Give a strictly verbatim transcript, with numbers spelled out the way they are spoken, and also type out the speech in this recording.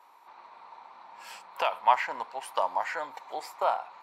Так, машина пуста, машина пуста.